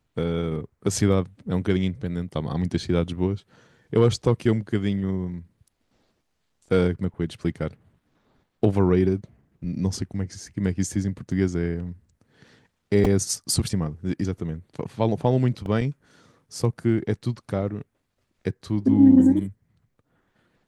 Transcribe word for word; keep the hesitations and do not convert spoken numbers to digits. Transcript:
Uh, a cidade é um bocadinho independente, há, há muitas cidades boas. Eu acho que Tóquio é um bocadinho. Uh, como é que eu ia te explicar? Overrated. Não sei como é que, se- como é que isso se diz em português. É, é s- subestimado, e- exatamente. Fa- Falam, falam muito bem, só que é tudo caro, é tudo.